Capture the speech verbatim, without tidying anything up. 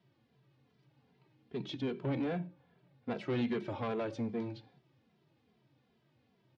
Pinch it to a point there, and that's really good for highlighting things.